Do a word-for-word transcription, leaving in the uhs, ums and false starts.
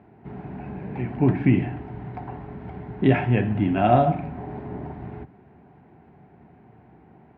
يقول فيها: يحيى الدينار